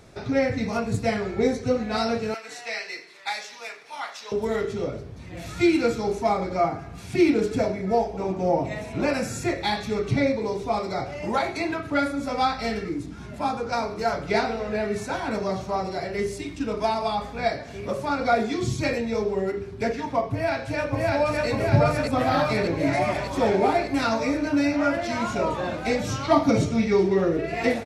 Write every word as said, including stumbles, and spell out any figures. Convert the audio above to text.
Clarity of understanding, wisdom, knowledge, and understanding as you impart your word to us. Feed us, oh Father God. Feed us till we want no more. Let us sit at your table, oh Father God, right in the presence of our enemies. Father God, they are gathered on every side of us, Father God, and they seek to devour our flesh. But Father God, you said in your word that you prepare a table for us in the presence of our enemies. So right now, in the name of Jesus, instruct us through your word.